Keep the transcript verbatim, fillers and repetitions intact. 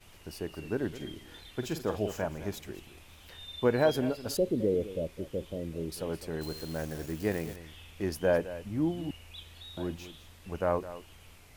the sacred liturgy, but just their whole family history. But it has a, a secondary effect, which I find very salutary with the men in the beginning, is that you language without